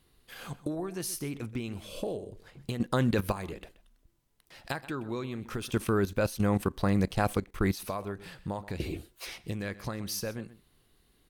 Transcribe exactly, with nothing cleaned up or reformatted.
or the state of being whole and undivided. Actor William Christopher is best known for playing the Catholic priest Father Mulcahy in the acclaimed seven